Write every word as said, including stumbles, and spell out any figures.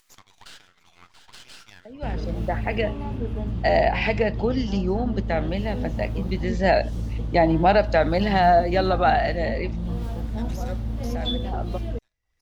أيوه عشان ده حاجة آآ حاجة كل يوم بتعملها، فأنت أكيد بتزهق، يعني مرّة بتعملها يالّا بقى أنا قرفت، مرّة بتعملها الله